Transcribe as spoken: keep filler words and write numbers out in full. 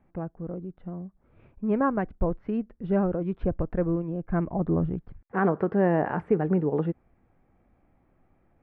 tlaku rodičov. Nemá mať pocit, že ho rodičia potrebujú niekam odložiť. Áno, toto je asi veľmi dôležité.